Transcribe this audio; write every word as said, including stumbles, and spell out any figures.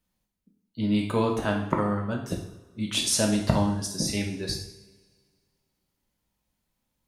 In equal temperament, each semitone has the same distance.